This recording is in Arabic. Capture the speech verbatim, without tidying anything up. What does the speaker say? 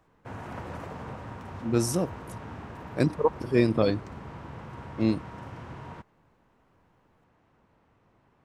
بالظبط. انت رحت فين طيب؟ مم.